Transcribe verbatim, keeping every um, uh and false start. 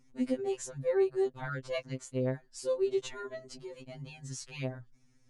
We could make some very good pyrotechnics there, so we determined to give the Indians a scare.